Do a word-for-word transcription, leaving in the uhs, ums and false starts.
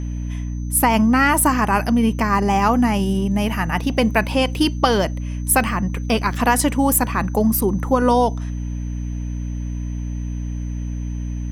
แซงหน้าสหรัฐอเมริกาแล้วในในฐานะที่เป็นประเทศที่เปิดสถานเอกอัครราชทูตสถานกงสุลทั่วโลก